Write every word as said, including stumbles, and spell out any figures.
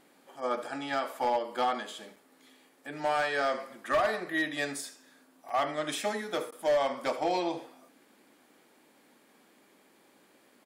uh, dhania for garnishing. In my uh, dry ingredients, I'm going to show you the, uh, the whole